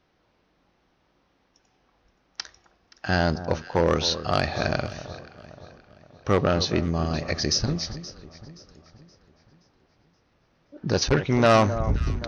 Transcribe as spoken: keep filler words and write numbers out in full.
And of course I have problems with my existence. That's working now.